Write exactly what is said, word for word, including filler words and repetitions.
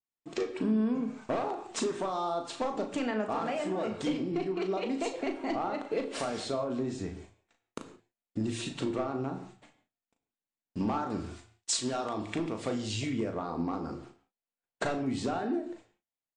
tsy efa tsy fantatryadiny olona mihitsy fa zao le izy ny fitondrana marina tsy miara mitondra fa izy io iaraha manana ka noho izany